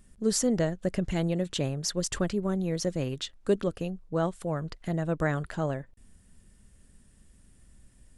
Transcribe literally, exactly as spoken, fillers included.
Lucinda, the companion of James, was twenty-one years of age, good-looking, well-formed, and of a brown color.